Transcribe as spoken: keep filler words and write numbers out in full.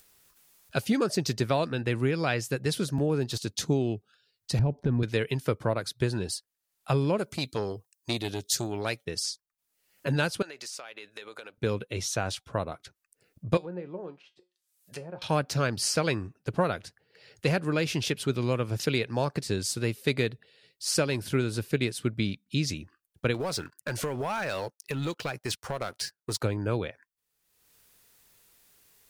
A few months into development, they realized that this was more than just a tool to help them with their info products business. A lot of people needed a tool like this. And that's when they decided they were going to build a SaaS product. But when they launched, they had a hard time selling the product. They had relationships with a lot of affiliate marketers, so they figured selling through those affiliates would be easy, but it wasn't. And for a while, it looked like this product was going nowhere.